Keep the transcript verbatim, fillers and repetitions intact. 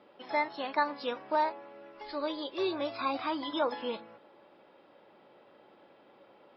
三天刚结婚，所以玉梅才胎已有孕。